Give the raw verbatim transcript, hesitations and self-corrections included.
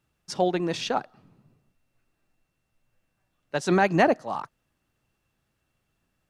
is holding this shut? That's a magnetic lock.